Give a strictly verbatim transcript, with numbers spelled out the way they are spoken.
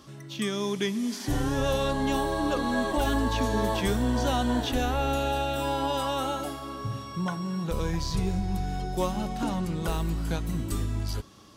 Triều đình xưa nhóm lộng quan chủ trương gian trá, mong lợi riêng quá tham lam khắc nghiệt.